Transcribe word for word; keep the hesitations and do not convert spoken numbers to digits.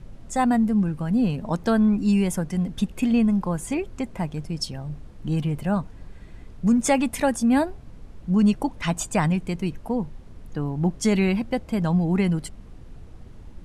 짜 만든 물건이 어떤 이유에서든 비틀리는 것을 뜻하게 되지요. 예를 들어 문짝이 틀어지면 문이 꼭 닫히지 않을 때도 있고, 또 목재를 햇볕에 너무 오래 노출